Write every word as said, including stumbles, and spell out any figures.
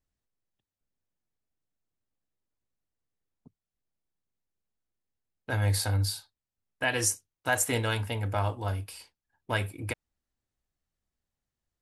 That makes sense. That is that's the annoying thing about like like